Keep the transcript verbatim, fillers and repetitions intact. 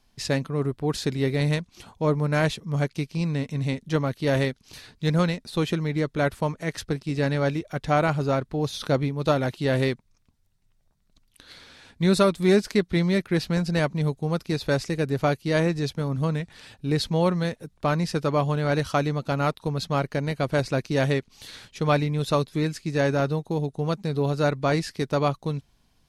सैकड़ों रिपोर्ट से लिए गए हैं और मोनाश मुहक्किकीन ने इन्हें जमा किया है, जिन्होंने सोशल मीडिया प्लेटफॉर्म एक्स पर की जाने वाली अठारह हज़ार पोस्ट का भी मुताला किया है। न्यू साउथ वेल्स के प्रीमियर क्रिस मिन्स ने अपनी हुकूमत के इस फैसले का दिफा किया है, जिसमें उन्होंने लिसमोर में पानी से तबाह होने वाले खाली मकानात को मस्मार करने का फैसला किया है। शुमाली न्यू साउथ वेल्स की जायदादों को हुकूमत ने दो हज़ार बाईस के तबाह कुन